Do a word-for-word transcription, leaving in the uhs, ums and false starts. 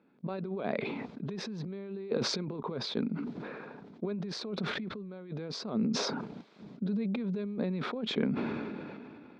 By the way, this is merely a simple question. When these sort of people marry their sons, do they give them any fortune?